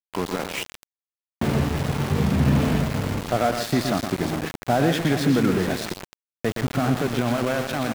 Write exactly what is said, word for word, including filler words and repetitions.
گذشت. فقط سی سانتی گذشت. بعدش میرسیم به لوله اصلی. فکر میکنم تا جامعه باید چمدان